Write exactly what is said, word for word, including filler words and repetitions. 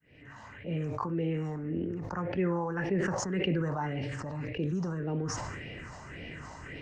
Ehm, come, mhmm, proprio la sensazione che doveva essere, che lì dovevamo stare.